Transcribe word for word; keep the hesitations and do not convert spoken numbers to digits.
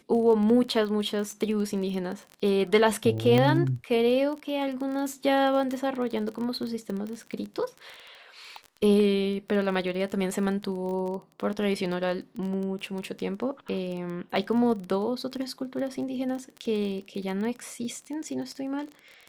hubo muchas, muchas tribus indígenas. Eh, de las que Oh, quedan, creo que algunas ya van desarrollando como sus sistemas escritos, eh, pero la mayoría también se mantuvo por tradición oral mucho, mucho tiempo. Em, hay como dos o tres culturas indígenas que, que ya no existen, si no estoy mal.